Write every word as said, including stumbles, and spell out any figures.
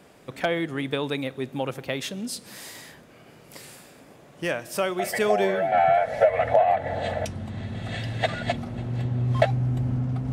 code, rebuilding it with modifications? Yeah, so we still do. seven o'clock.